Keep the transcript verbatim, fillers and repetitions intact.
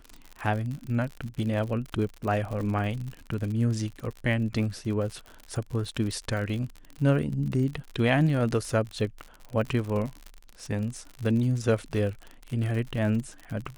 Having not been able to apply her mind to the music or painting she was supposed to be studying, nor indeed to any other subject whatever, since the news of their inheritance had